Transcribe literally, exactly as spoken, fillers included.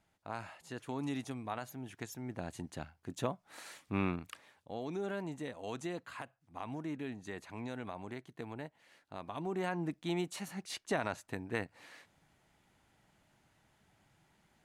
아, 진짜 좋은 일이 좀 많았으면 좋겠습니다. 진짜. 그쵸? 음. 오늘은 이제 어제 갓 마무리를 이제 작년을 마무리했기 때문에 아, 마무리한 느낌이 채 식지 않았을 텐데